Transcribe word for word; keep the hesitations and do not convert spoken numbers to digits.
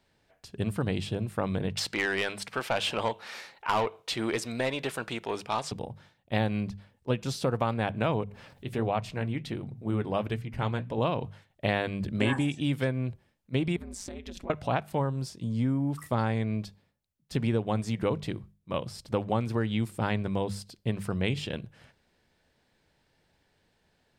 information from an experienced professional out to as many different people as possible. And like, just sort of on that note, if you're watching on YouTube, we would love it if you comment below, and maybe yes. even maybe even say just what platforms you find to be the ones you go to most, the ones where you find the most information.